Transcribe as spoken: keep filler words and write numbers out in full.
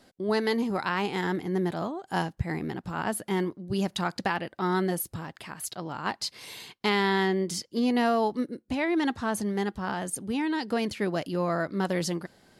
women who I am in the middle of perimenopause, and we have talked about it on this podcast a lot. And, you know, perimenopause and menopause, we are not going through what your mothers and